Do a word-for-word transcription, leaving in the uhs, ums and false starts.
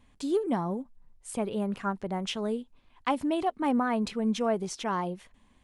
"Do you know," said Anne confidentially, "I've made up my mind to enjoy this drive."